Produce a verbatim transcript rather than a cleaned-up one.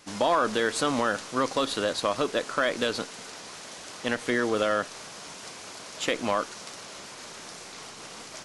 barred there somewhere real close to that, so I hope that crack doesn't interfere with our check mark.